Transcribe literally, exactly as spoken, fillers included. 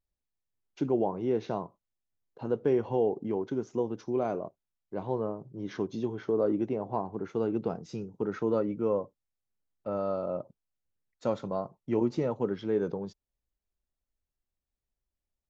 这个网页上，它的背后有这个 slot 出来了，然后呢，你手机就会收到一个电话，或者收到一个短信，或者收到一个呃叫什么邮件或者之类的东西。